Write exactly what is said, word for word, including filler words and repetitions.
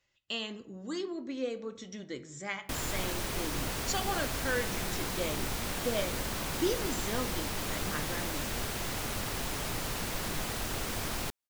and we will be able to do the exact same thing. So I want to encourage you today that be resilient, like my grandmother.